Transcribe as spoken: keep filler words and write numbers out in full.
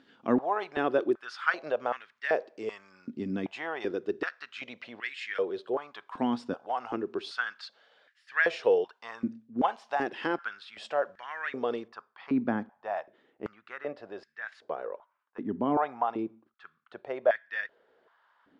are worried now that with this heightened amount of debt in, in Nigeria, that the debt to G D P ratio is going to cross that one hundred percent threshold. And once that happens, you start borrowing money to pay back debt, and you get into this death spiral, that you're borrowing money to, to pay back debt.